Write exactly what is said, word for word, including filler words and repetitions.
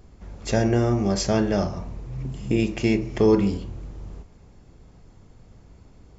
Chana Masala Yakitori